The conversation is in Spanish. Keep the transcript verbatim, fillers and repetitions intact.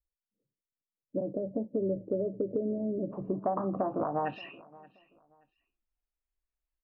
La casa se les quedó pequeña y necesitaron trasladarse.